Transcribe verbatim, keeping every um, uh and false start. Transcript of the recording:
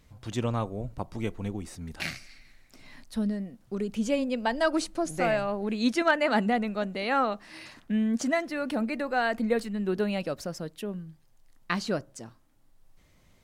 부지런하고 바쁘게 보내고 있습니다. 저는 우리 디제이님 만나고 싶었어요. 네. 우리 이 주 만에 만나는 건데요. 음, 지난주 경기도가 들려주는 노동 이야기 없어서 좀 아쉬웠죠.